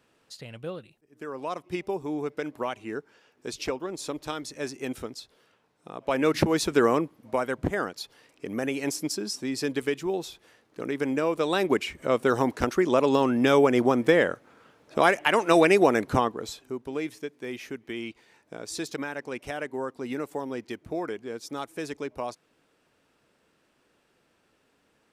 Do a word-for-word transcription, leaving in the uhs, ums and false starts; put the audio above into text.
sustainability. There are a lot of people who have been brought here as children, sometimes as infants, uh, by no choice of their own, by their parents. In many instances, these individuals don't even know the language of their home country, let alone know anyone there. So I, I don't know anyone in Congress who believes that they should be uh, systematically, categorically, uniformly deported. It's not physically possible.